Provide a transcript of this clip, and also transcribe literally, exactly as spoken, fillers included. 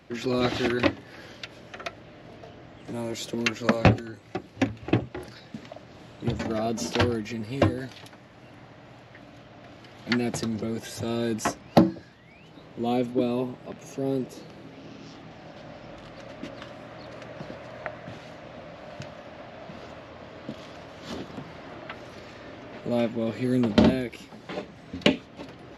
Storage locker. Another storage locker. You have rod storage in here. And that's in both sides. Live well up front. Live well here in the back.